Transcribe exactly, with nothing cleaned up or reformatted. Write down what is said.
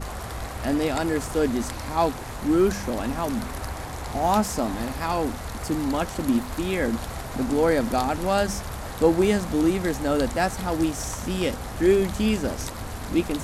and they understood just how crucial and how awesome and how too much to be feared the glory of God was. But we as believers know that that's how we see it through Jesus. We can